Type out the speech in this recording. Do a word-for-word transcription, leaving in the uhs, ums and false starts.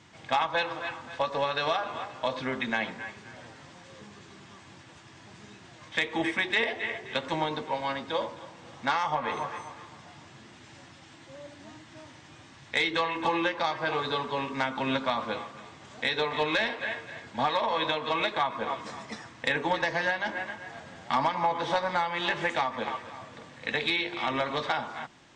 কাফের ফতোয়া দেওয়ার অথরিটি নাই। সে কুফরিতে যতক্ষণ পর্যন্ত প্রমাণিত না হবে, এই দল করলে কাফের, ওই দল না করলে কাফের, এই দল করলে ভালো, ওই দল করলে কাফের, এরকমও দেখা যায় না। আমার মতের সাথে না মিললে সে কাফের, এটা কি আল্লাহর কথা?